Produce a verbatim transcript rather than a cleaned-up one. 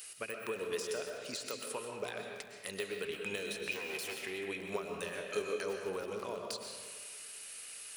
But at Buena Vista, he stopped falling back, and everybody knows the glorious victory we won there over overwhelming odds.